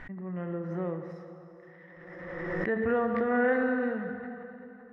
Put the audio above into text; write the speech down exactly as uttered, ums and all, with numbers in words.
Ninguno de los dos. De pronto el